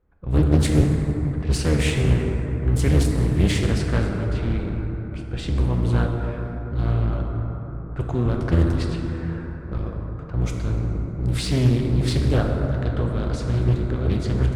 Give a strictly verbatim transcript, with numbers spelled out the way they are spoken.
Выдумки, потрясающие, интересные вещи рассказывать. И спасибо вам за э, такую открытость, э, потому что не все, не всегда готовы о своей вере говорить.